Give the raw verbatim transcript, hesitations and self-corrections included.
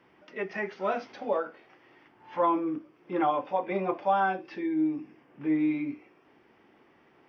it takes less torque from, you know, being applied to the